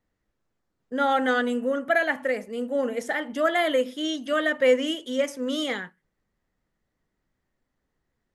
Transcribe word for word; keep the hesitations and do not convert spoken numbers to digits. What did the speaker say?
No, no, ningún para las tres, ninguno. Esa, yo la elegí, yo la pedí y es mía.